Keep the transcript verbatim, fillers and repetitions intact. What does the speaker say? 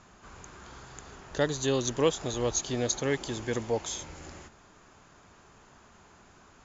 как сделать сброс на заводские настройки sberbox